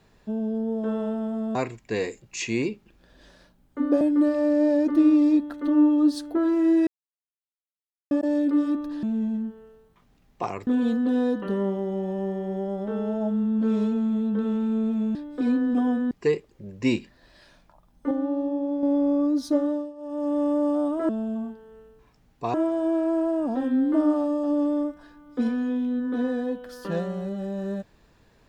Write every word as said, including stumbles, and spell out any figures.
Parte C. Benedictus qui venit parte in Domini in nome D. Osa Panna in excelsis